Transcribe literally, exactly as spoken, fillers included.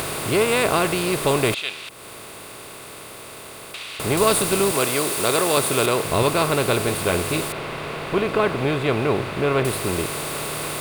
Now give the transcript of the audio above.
AARDE foundation నివాసితులు మరియు నగరవాసులలో అవగాహన కల్పించడానికి పులికాట్ మ్యూజియంను నిర్వహిస్తుంది.